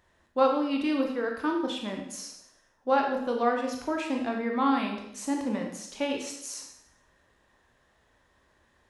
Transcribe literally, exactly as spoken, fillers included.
What will you do with your accomplishments? What with the largest portion of your mind, sentiments, tastes?